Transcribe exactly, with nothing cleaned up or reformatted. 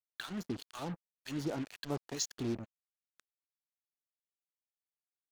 Dann sichtbar, wenn sie an etwas festkleben.